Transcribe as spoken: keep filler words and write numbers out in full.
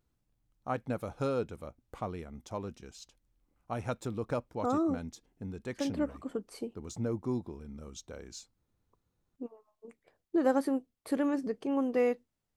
I'd never heard of a paleontologist. I had to look up what 아, it meant in the dictionary. There was no Google in those days. 음, 근데 내가 지금 들으면서 느낀 건데